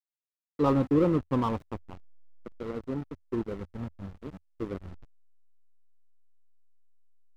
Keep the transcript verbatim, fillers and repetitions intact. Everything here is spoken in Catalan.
la natura no et fa mal estar, perquè la gent que es cuida de fer una cosa,